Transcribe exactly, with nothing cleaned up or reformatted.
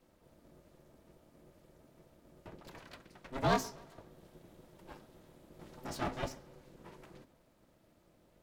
Nicholas? This office?